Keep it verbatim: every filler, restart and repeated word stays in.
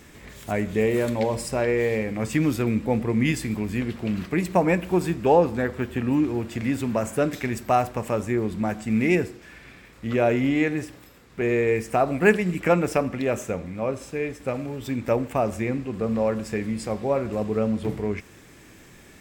A ideia nossa é... Nós tínhamos um compromisso, inclusive, com, principalmente com os idosos, né, que utilizam bastante aquele espaço para fazer os matinês, e aí eles é, estavam reivindicando essa ampliação. Nós é, estamos, então, fazendo, dando a ordem de serviço agora, elaboramos o projeto.